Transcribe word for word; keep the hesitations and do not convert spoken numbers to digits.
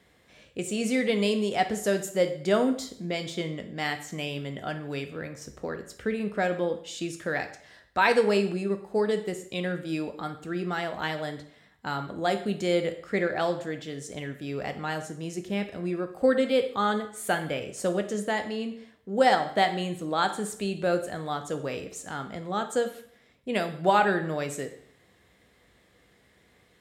It's easier to name the episodes that don't mention Matt's name and unwavering support. It's pretty incredible. She's correct. By the way, we recorded this interview on Three Mile Island, um, like we did Critter Eldridge's interview at Miles of Music Camp, and we recorded it on Sunday. So what does that mean? Well, that means lots of speedboats and lots of waves, um, and lots of, you know, water noises.